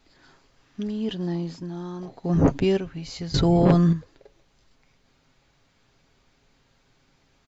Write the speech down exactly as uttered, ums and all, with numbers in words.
Мир наизнанку, первый сезон.